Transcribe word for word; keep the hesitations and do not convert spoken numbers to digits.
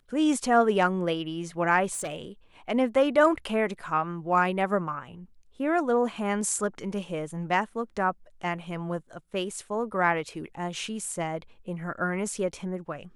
Please tell the young ladies what I say, and if they don't care to come, why, never mind." Here a little hand slipped into his, and Beth looked up at him with a face full of gratitude as she said, in her earnest yet timid way,